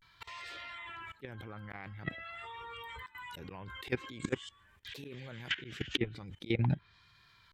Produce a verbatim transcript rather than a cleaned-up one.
แก้พลังงานครับเดี๋ยวลองเทสอีกสักเกมก่อนครับอีกสักเกมสองเกมครับ